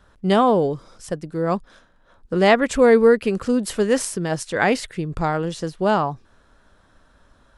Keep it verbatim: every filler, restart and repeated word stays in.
"No," said the girl. "The laboratory work includes for this semester ice cream parlors as well."